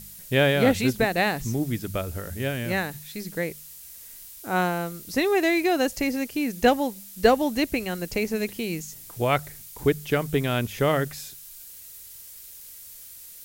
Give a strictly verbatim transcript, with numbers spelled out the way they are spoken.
Yeah, yeah. Yeah, she's badass. Movies about her. Yeah, yeah. Yeah, she's great. Um, so anyway, there you go. That's Taste of the Keys. Double double dipping on the Taste of the Keys. Quack, quit jumping on sharks.